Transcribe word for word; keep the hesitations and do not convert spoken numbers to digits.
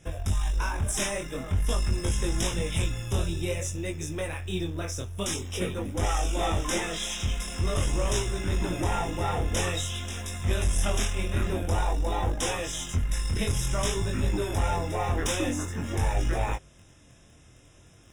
I tag them, fuck them if they wanna hate. Funny ass niggas, man, I eat them like some funnel cake. In the wild, wild west, blood rolling in the wild, wild west. Guns toting in the wild, wild west. Pimp strolling in the wild, wild west.